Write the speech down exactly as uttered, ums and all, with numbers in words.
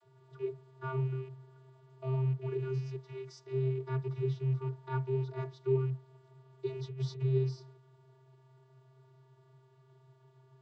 What it does is it takes an application from Apple's App Store into Cydia's